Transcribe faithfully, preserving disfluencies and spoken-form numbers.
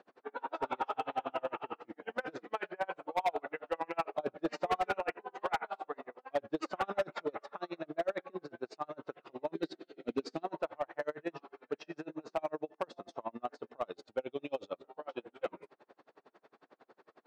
You mentioned my dad's wall when you're going out. A dishonor, like traps for you. A dishonor to Italian Americans, a dishonor to Columbus, a dishonor to her heritage, but she's an dishonorable person, so I'm not surprised. Vergoniosa.